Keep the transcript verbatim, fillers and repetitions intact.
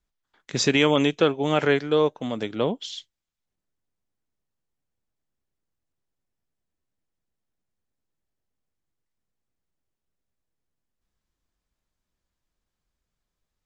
Que sería bonito algún arreglo como de globos.